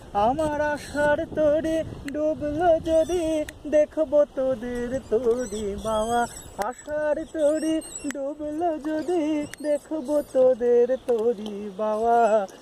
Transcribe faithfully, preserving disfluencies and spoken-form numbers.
আমার আশার তোরে ডুবলো যদি দেখবো তোদের তোরি বাবা, আশার তোরে ডুবলো যদি দেখবো তোদের তোরি বাবা।